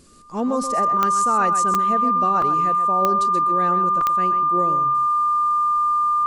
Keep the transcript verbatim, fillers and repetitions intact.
Almost at my side, some heavy body had fallen to the ground with a faint groan.